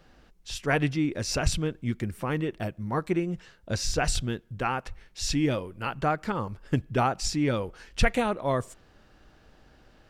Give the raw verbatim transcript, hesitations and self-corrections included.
strategy assessment. You can find it at marketing assessment dot co, not .com, .co. Check out our